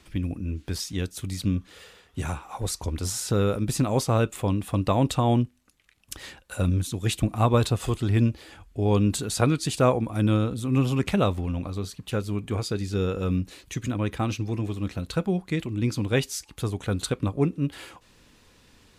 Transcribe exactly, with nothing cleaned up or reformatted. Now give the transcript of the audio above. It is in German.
Minuten, bis ihr zu diesem ja, Haus kommt. Das ist äh, ein bisschen außerhalb von, von Downtown, ähm, so Richtung Arbeiterviertel hin. Und es handelt sich da um eine so, eine so eine Kellerwohnung. Also es gibt ja so, du hast ja diese ähm, typischen amerikanischen Wohnungen, wo so eine kleine Treppe hochgeht und links und rechts gibt es da so kleine Treppen nach unten.